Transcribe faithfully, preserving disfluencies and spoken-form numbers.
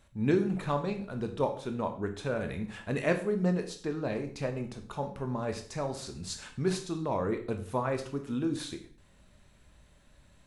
Noon coming and the doctor not returning, and every minute's delay tending to compromise Tellson's, Mister Lorry advised with Lucy.